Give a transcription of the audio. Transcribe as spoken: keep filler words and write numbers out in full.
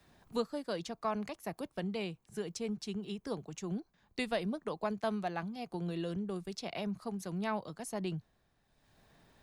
vừa khơi gợi cho con cách giải quyết vấn đề dựa trên chính ý tưởng của chúng. Tuy vậy, mức độ quan tâm và lắng nghe của người lớn đối với trẻ em không giống nhau ở các gia đình.